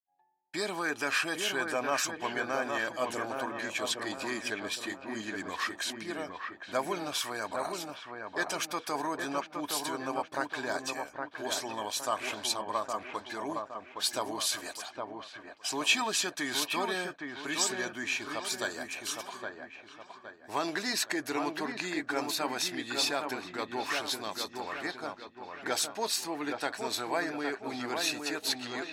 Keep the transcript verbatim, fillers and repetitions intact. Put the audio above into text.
Первое дошедшее до нас упоминание о драматургической деятельности Уильяма Шекспира довольно своеобразно. Это что-то вроде напутственного проклятия, посланного старшим собратом по перу с того света. Случилась эта история при следующих обстоятельствах. В английской драматургии конца восьмидесятых годов шестнадцатого века господствовали так называемые университетские